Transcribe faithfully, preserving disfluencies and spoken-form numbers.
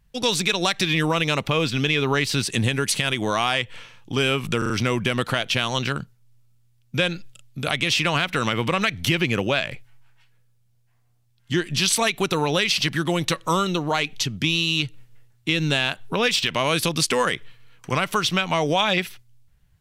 goal is to get elected and you're running unopposed. In many of the races in Hendricks County where I live, there's no Democrat challenger. Then I guess you don't have to earn my vote, but I'm not giving it away. You're just like with a relationship, you're going to earn the right to be in that relationship. I've always told the story. When I first met my wife,